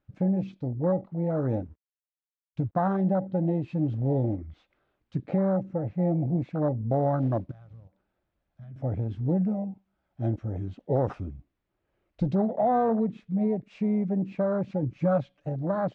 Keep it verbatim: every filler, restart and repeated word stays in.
finish the work we are in, to bind up the nation's wounds, to care for him who shall have borne the battle, and for his widow and for his orphan, to do all which may achieve and cherish a just and lasting